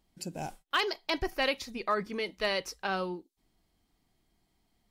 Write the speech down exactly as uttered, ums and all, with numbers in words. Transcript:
to that. I'm empathetic to the argument that uh,